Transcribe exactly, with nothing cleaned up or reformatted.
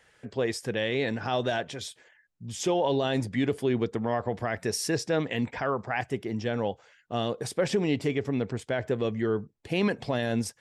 place today and how that just so aligns beautifully with the Miracle Practice system and chiropractic in general, uh, especially when you take it from the perspective of your payment plans